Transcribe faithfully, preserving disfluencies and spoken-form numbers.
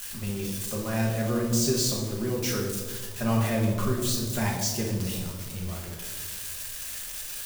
I mean, if the lad ever insists on the real truth and on having proofs and facts given to him, he muttered.